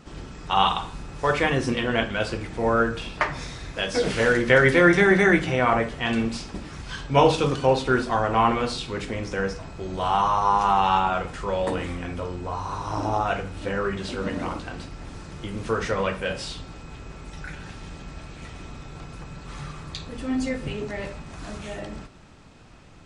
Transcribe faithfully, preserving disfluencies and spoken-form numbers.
Ah, four chan is an internet message board that's very, very, very, very, very chaotic, and most of the posters are anonymous, which means there's a lot of trolling and a lot of very disturbing content, even for a show like this. Which one's your favorite of the